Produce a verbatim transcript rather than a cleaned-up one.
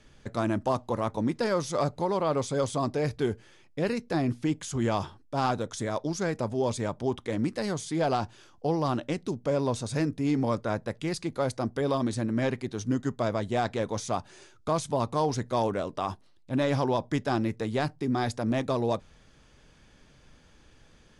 pakkorako. Mitä jos Coloradossa, jossa on tehty erittäin fiksuja päätöksiä useita vuosia putkeen, mitä jos siellä ollaan etupellossa sen tiimoilta, että keskikaistan pelaamisen merkitys nykypäivän jääkiekossa kasvaa kausikaudelta, ja ne ei halua pitää niiden jättimäistä megaluokkaa